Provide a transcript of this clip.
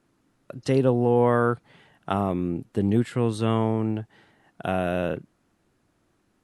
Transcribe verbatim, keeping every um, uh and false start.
Data Lore, um, the Neutral Zone, uh,